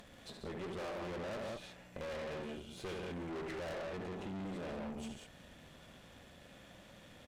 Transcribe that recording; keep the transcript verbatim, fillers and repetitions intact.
that gives off E M S, and is said to attract entities and